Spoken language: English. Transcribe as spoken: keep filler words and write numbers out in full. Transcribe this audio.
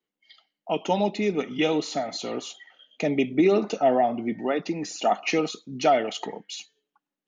Automotive yaw sensors can be built around vibrating structures, gyroscopes.